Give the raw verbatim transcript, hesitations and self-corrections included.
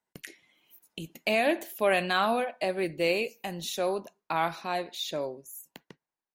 It aired for an hour every day and showed archive shows.